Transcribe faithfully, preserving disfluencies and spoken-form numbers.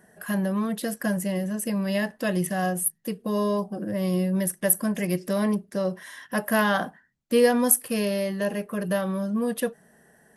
sacando muchas canciones así muy actualizadas, tipo eh, mezclas con reggaetón y todo. Acá, digamos que la recordamos mucho